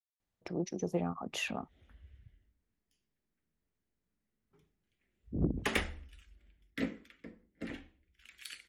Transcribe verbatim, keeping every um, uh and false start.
煮一煮就非常好吃了。